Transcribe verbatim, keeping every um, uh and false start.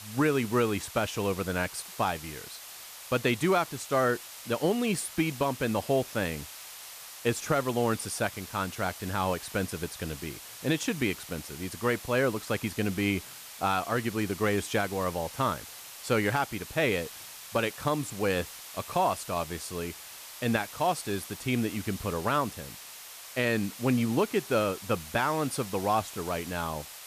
really, really special over the next five years. But they do have to start. The only speed bump in the whole thing is Trevor Lawrence's second contract and how expensive it's going to be. And it should be expensive. He's a great player. It looks like he's going to be uh, arguably the greatest Jaguar of all time. So you're happy to pay it, but it comes with a cost, obviously. And that cost is the team that you can put around him. And when you look at the the balance of the roster right now,